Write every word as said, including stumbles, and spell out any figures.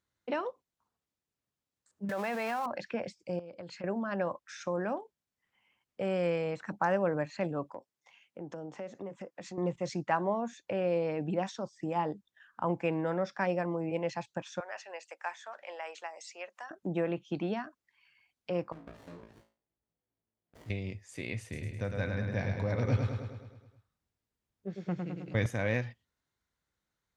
Pero no me veo, es que es, eh, el ser humano solo eh, es capaz de volverse loco. Entonces, nece- s- necesitamos eh, vida social, aunque no nos caigan muy bien esas personas, en este caso, en la isla desierta, yo elegiría eh, con- Eh, sí, sí, totalmente de acuerdo. Pues a ver.